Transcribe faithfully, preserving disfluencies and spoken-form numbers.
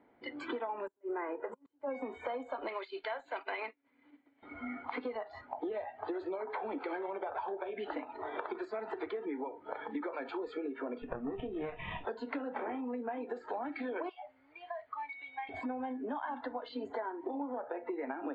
to get on with me, May, but then she goes and says something or she does something and forget it. Yeah, there is no point going on about the whole baby thing. You decided to forgive me. Well, you've got no choice, really, if you want to keep on working here. But you're going to blame May, dislike her. We are never going to be mates, Norman, not after what she's done. Well, we're right back there then, aren't we?